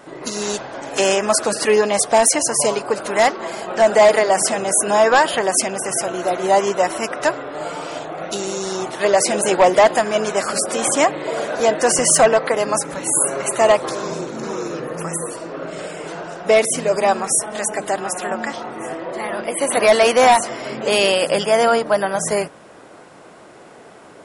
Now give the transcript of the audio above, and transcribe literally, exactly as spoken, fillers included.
y eh, hemos construido un espacio social y cultural donde hay relaciones nuevas, relaciones de solidaridad y de afecto, y relaciones de igualdad también y de justicia, y entonces solo queremos pues estar aquí y pues ver si logramos rescatar nuestro local. Claro, esa sería la idea. Eh, el día de hoy, bueno, no sé